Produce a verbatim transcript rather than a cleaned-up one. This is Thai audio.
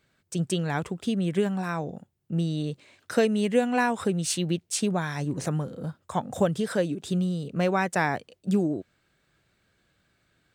จริงๆแล้วทุกที่มีเรื่องเล่ามีเคยมีเรื่องเล่าเคยมีชีวิตชีวาอยู่เสมอของคนที่เคยอยู่ที่นี่ไม่ว่าจะอยู่